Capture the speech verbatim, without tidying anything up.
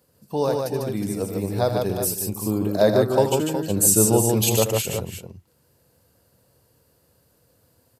Typical activities of the inhabitants include agriculture and civil construction.